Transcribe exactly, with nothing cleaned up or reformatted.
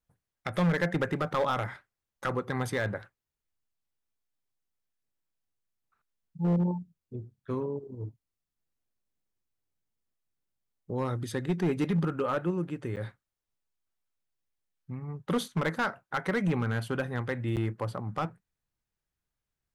Atau mereka tiba-tiba tahu arah, kabutnya masih ada. Oh, itu. Wah, bisa gitu ya. Jadi berdoa dulu gitu ya. Hmm, terus mereka akhirnya gimana? Sudah nyampe di pos empat?